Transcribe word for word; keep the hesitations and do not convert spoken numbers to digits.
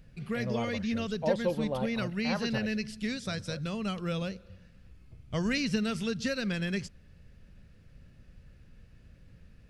Greg Laurie, do you know the difference between a reason and an excuse? I said, no, not really. A reason is legitimate. An excuse